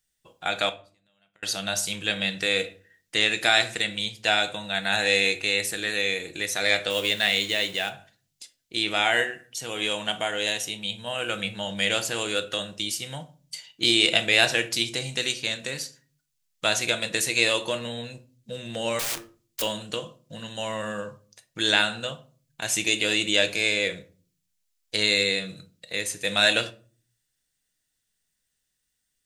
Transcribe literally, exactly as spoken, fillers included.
Acabó siendo una persona simplemente terca, extremista, con ganas de que se le, le salga todo bien a ella y ya. Y Bart se volvió una parodia de sí mismo, lo mismo Homero se volvió tontísimo y en vez de hacer chistes inteligentes, básicamente se quedó con un humor tonto, un humor blando. Así que yo diría que eh, ese tema de los